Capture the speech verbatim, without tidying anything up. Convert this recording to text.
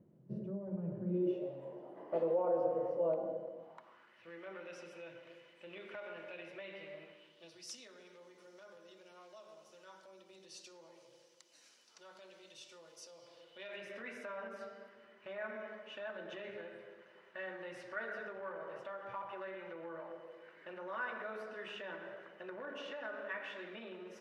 Destroy my creation by the waters of the flood. So remember, this is the, the new covenant that he's making. And as we see a rainbow, we can remember that even in our loved ones, they're not going to be destroyed. They're not going to be destroyed. So we have these three sons, Ham, Shem, and Japheth, and they spread through the world. They start populating the world. And the line goes through Shem. And the word Shem actually means